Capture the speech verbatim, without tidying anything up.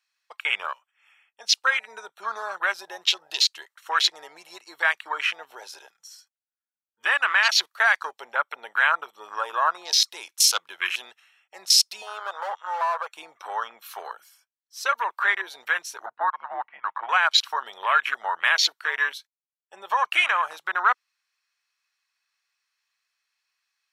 volcano and sprayed into the Puna residential district, forcing an immediate evacuation of residents. Then a massive crack opened up in the ground of the Leilani Estates subdivision, and steam and molten lava came pouring forth. Several craters and vents that were part of the volcano collapsed, forming larger, more massive craters, and the volcano has been erupting.